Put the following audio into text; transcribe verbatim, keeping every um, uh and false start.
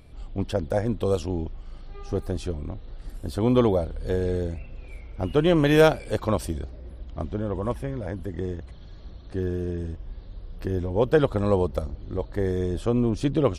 un chantaje en toda su, su extensión, ¿no? En segundo lugar, eh, Antonio en Mérida es conocido. Antonio lo conocen, la gente que, que, que lo vota y los que no lo votan, los que son de un sitio y los que